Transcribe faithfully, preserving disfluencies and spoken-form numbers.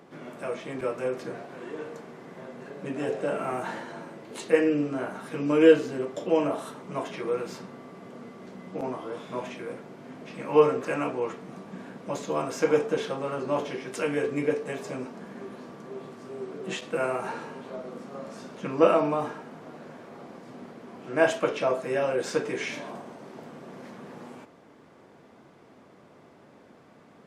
é ushindi adalto mideta en khilmagaz qonaq naqshvaras qonaq naqshvar shin orn tena bosh moswan sagatta shabaraz naqshchu tsavir nigat nertsen ishta jilla amma nash pachalta yalar satish